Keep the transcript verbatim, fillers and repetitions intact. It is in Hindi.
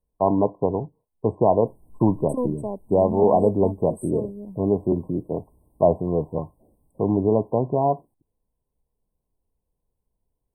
काम मत करो तो उसकी आदत टूट जाती है या वो आदत लग जाती है, तो उन्हें फील ठीक है वाइस वर्सा। तो मुझे लगता है कि आप